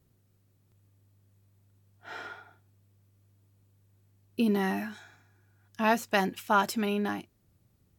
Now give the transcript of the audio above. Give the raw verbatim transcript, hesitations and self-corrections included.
You know, I've spent far too many nights